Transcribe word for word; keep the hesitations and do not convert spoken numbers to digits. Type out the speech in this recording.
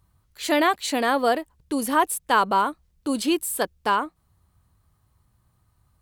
क्षणाक्षणावर तुझाच ताबा, तुझीच सत्ता.